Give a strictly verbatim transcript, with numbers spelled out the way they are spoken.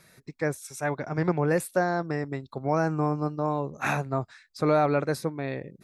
Críticas, o sea, a mí me molesta, me, me incomoda, no, no, no, ah, no, solo de hablar de eso me,